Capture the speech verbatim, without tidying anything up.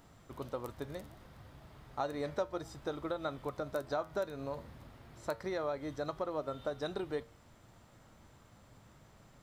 ಕೊಡ್ತಾ ಬರ್ತೀನಿ. ಆದರೆ ಎಂಥ ಪರಿಸ್ಥಿತಿಯಲ್ಲಿ ಕೂಡ ನಾನು ಕೊಟ್ಟಂಥ ಜವಾಬ್ದಾರಿಯನ್ನು ಸಕ್ರಿಯವಾಗಿ ಜನಪರವಾದಂಥ ಜನರು ಬೇಕು